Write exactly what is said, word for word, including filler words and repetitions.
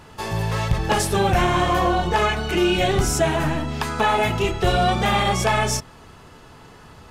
Pastoral da Criança, para que todas as